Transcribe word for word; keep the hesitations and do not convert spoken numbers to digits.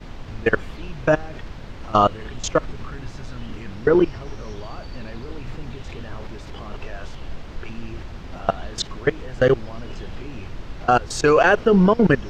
their feedback, uh, their constructive criticism. It really helped a lot, and I really think it's going to help this podcast be uh, as great as I want it to be. Uh, so at the moment,